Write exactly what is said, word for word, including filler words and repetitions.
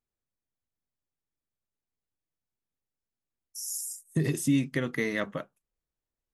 Sí, creo que apa-